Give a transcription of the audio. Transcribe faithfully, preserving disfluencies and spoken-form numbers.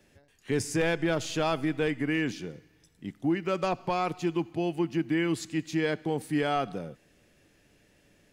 Recebe a chave da igreja e cuida da parte do povo de Deus que te é confiada.